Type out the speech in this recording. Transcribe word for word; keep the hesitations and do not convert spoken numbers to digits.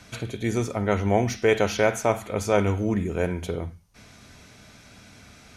Er bezeichnete dieses Engagement später scherzhaft als seine „Rudi-Rente“.